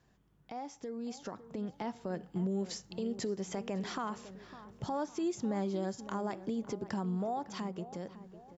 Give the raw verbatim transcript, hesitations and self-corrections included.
As the restructuring effort moves into the second half, policy measures are likely to become more targeted.